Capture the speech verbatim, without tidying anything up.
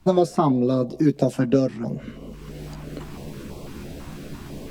Den var samlad utanför dörren.